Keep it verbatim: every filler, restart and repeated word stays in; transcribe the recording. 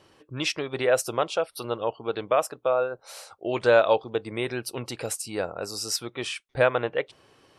nicht nur über die erste Mannschaft, sondern auch über den Basketball oder auch über die Mädels und die Castilla. Also es ist wirklich permanent Action.